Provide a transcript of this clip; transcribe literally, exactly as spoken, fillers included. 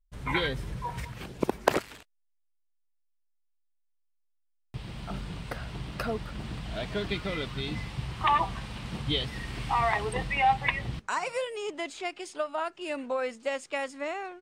Yes. Oh, Coke. Uh, Coca-Cola, please. Coke? Yes. All right, will this be all for you? I will need the Czechoslovakian boys' desk as well.